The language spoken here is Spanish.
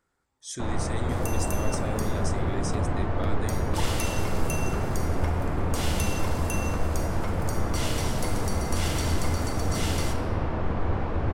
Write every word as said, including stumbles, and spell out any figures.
Su diseño está basado en las iglesias de Baden-Württemberg.